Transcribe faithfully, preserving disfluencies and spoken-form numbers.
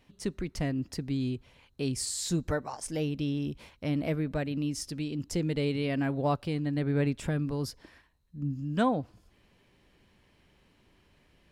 to pretend to be a super boss lady and everybody needs to be intimidated and I walk in and everybody trembles. No.